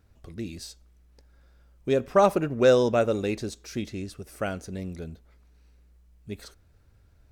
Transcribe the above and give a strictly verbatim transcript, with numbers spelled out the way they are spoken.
police. We had profited well by the latest treaties with France and England. The